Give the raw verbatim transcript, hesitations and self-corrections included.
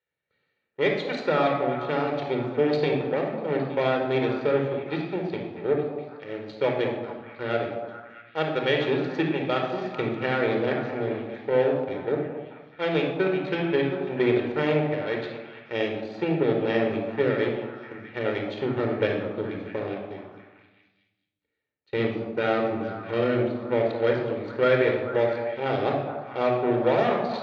Extra staff are in charge of enforcing one point five metre social distancing rules and stopping overcrowding. Under the measures, Sydney buses can carry a maximum of twelve people. Only thirty-two people can be in a train carriage, and a single Manly ferry can carry two hundred forty-five people. Tens of thousands of homes across Western Australia have lost power after a wildfire